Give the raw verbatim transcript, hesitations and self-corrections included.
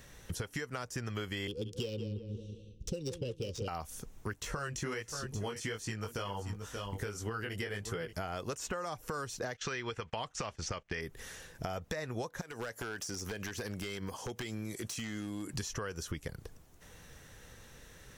So if you have not seen the movie, again, turn this podcast off. Return to it Return to once it. you have seen the, film, seen the film, because we're going to get into it. Uh, let's start off first, actually, with a box office update. Uh, Ben, what kind of records is Avengers Endgame hoping to destroy this weekend?